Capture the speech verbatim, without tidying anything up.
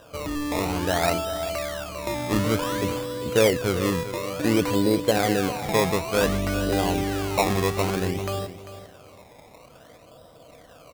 and um, it's just great because you, you get to leap down and Boba Fett, you know, almost on it.